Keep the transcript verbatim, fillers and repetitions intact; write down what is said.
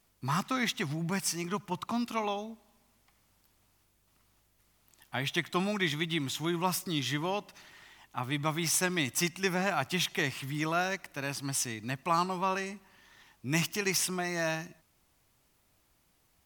Má to ještě vůbec někdo pod kontrolou? A ještě k tomu, když vidím svůj vlastní život a vybaví se mi citlivé a těžké chvíle, které jsme si neplánovali, nechtěli jsme je,